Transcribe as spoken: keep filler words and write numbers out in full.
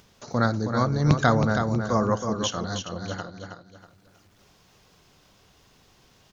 کنندگان نمی‌توانند این کار را خودشان انجام دهند.